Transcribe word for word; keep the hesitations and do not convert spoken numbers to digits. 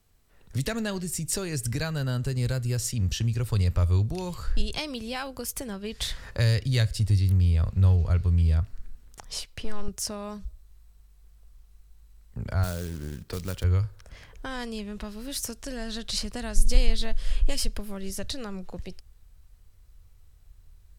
Witamy na audycji Co jest grane na antenie Radia Sim. Przy mikrofonie Paweł Błoch i Emilia Augustynowicz. E, I jak ci tydzień mija? No albo mija? Śpiąco. A to dlaczego? A nie wiem, Paweł, wiesz co, tyle rzeczy się teraz dzieje, że ja się powoli zaczynam gubić.